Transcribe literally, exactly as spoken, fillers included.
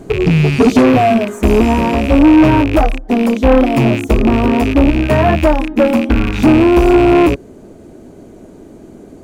Je laisse la vie m'emporter, je laisse ma vie m'emporter.